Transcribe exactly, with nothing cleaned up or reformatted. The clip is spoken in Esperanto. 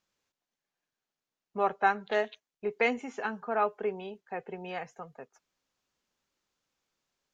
Mortante, li pensis ankoraŭ pri mi kaj pri mia estonteco.